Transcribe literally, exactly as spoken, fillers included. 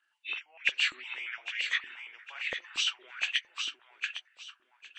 He wanted to remain away from the mushrooms, wanted to